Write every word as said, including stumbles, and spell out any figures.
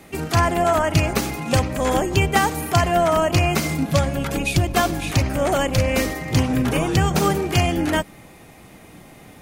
قراره لاپای دست فراره وای که شدم شکاره این دل و اون دل نک